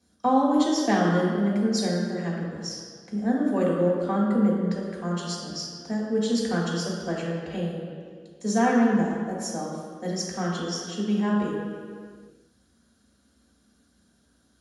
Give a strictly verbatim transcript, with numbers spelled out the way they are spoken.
all which is founded in a concern for happiness, the unavoidable concomitant of consciousness, that which is conscious of pleasure and pain, desiring that that self that is conscious should be happy.